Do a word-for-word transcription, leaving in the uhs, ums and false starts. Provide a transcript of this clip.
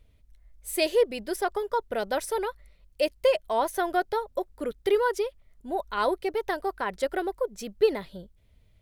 ସେହି ବିଦୂଷକଙ୍କ ପ୍ରଦର୍ଶନ ଏତେ ଅସଙ୍ଗତ ଓ କୃତ୍ରିମ ଯେ ମୁଁ ଆଉ କେବେ ତାଙ୍କ କାର୍ଯ୍ୟକ୍ରମକୁ ଯିବି ନାହିଁ।